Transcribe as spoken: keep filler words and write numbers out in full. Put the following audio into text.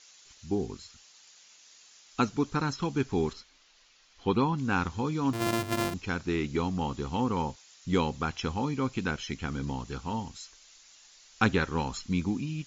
بز. از بت پرست‌ها بپرس خدا نرهای آن کرده یا ماده ها را یا بچه هایی را که در شکم ماده هاست؟ اگر راست میگویید